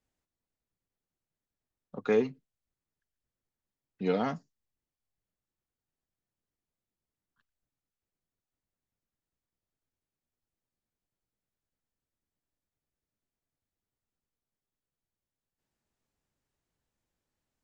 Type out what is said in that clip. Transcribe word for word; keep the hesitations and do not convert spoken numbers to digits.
Ok, ya.